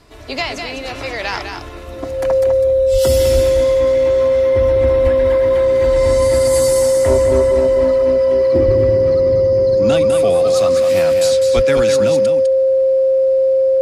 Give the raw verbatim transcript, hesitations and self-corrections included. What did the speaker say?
You guys, you guys we need to figure it out. out. Night falls on the camps, but there is no